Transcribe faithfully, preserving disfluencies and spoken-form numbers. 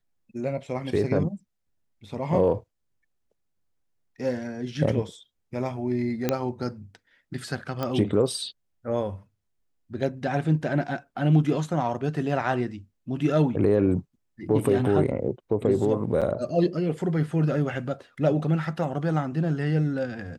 اللي انا بصراحه نفسي شايفها. اجيبها بصراحه. اه. آه، الجي يعني كلاس، يا لهوي يا لهوي بجد، نفسي اركبها جي قوي. كلاس. اه بجد، عارف انت، انا انا مودي اصلا العربيات اللي هي العاليه دي، مودي قوي. اللي هي الفور باي يعني فور، حتى يعني الفور باي فور بالظبط، بقى. اي اي الفور باي فور ده ايوه بحبها. لا وكمان حتى العربيه اللي عندنا اللي هي